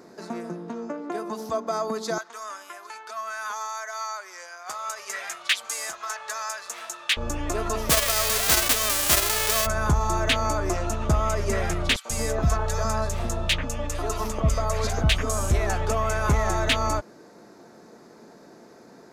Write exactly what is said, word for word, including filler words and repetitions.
Yeah. Give a fuck about what y'all doing. Yeah, we going hard, oh yeah, oh yeah. Just me and my dogs. Yeah. Give a fuck about what y'all doing. Yeah, we going hard, oh yeah, oh yeah. Just me and my dogs. Give a fuck about what y'all doing. Yeah, going hard.